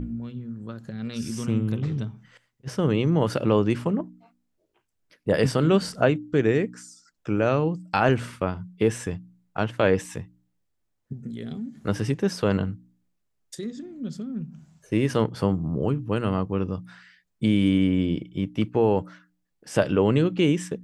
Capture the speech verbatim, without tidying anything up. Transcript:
Muy bacán y duran Sí, caleta. eso mismo, o sea, los audífonos, ya, eh, son Ujú. los HyperX Cloud Alpha S, Alpha S. Ya. No sé si te suenan. Sí, sí, lo saben. Sí, son, son muy buenos, me acuerdo. Y, y tipo, o sea, lo único que hice